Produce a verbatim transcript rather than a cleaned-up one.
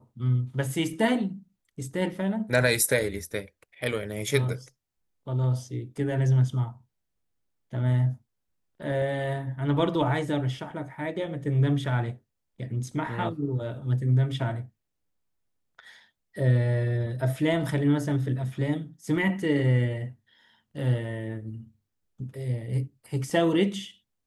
مم. بس يستاهل، يستاهل فعلا. لا لا، يستاهل يستاهل، حلو يعني هيشدك. خلاص، خلاص كده لازم اسمعه. تمام. آه انا برضو عايز ارشح لك حاجة ما تندمش عليها، يعني تسمعها مم. وما تندمش عليها. آه افلام، خلينا مثلا في الافلام. سمعت آه آه آه هيكساو ريدج؟